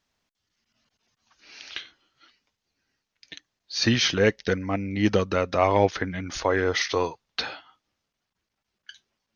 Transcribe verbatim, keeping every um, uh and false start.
Sie schlägt den Mann nieder, der daraufhin in Feuer stirbt.